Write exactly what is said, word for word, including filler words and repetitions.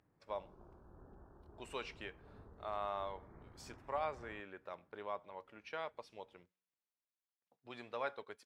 вам кусочки а, сид-фразы или там приватного ключа. Посмотрим. Будем давать только